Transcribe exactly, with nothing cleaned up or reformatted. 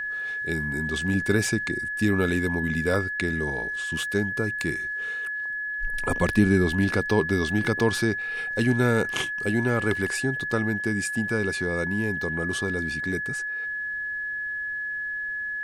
en, en dos mil trece, que tiene una ley de movilidad que lo sustenta y que a partir de dos mil catorce hay una hay una reflexión totalmente distinta de la ciudadanía en torno al uso de las bicicletas.